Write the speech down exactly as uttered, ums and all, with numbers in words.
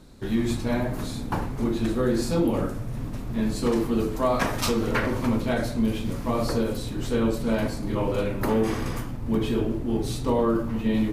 Use tax, which is very similar. And so for the pro for the Oklahoma Tax Commission to process your sales tax and get all that enrolled, which it will start January